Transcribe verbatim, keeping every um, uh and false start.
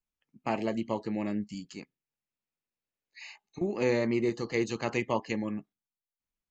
parla di Pokémon antichi. Tu eh, mi hai detto che hai giocato ai Pokémon.